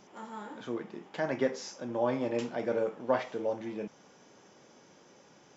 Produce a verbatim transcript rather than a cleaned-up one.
Uh-huh. So it, it kind of gets annoying, and then I gotta rush the laundry then.